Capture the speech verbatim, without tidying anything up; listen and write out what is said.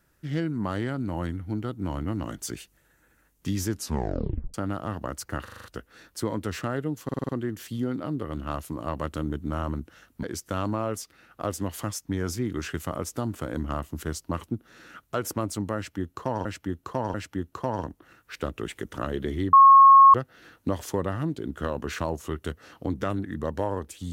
Hellmeier neunhundertneunundneunzig. Diese Zahl seiner Arbeitskarte. Zur Unterscheidung von den vielen anderen Hafenarbeitern mit Namen ist damals, als noch fast mehr Segelschiffe als Dampfer im Hafen festmachten, als man zum Beispiel Korn, Beispiel Korn, Beispiel Korn statt durch Getreide heben, noch vor der Hand in Körbe schaufelte und dann über Bord hielt,